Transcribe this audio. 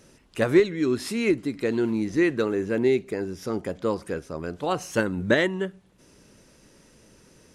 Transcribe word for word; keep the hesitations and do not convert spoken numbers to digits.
qu'avait lui aussi été canonisé dans les années quinze cent quatorze à quinze cent vingt-trois, Saint Ben,